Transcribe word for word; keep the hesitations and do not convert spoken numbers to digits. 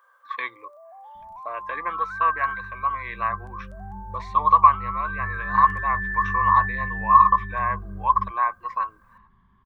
في رجله، فتقريبا ده السبب يعني اللي خلاه ما يلعبوش. بس هو طبعا يامال يعني اهم لاعب في برشلونة حاليا، واحرف لاعب واكتر لاعب مثلا